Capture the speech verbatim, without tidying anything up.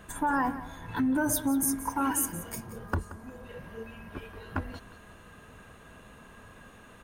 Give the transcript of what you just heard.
Try, and this one's classic.